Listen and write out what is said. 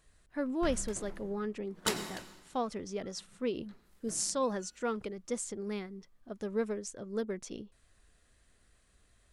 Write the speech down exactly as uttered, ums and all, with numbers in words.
Her voice was like a wandering thing that falters yet is free, whose soul has drunk in a distant land of the rivers of liberty.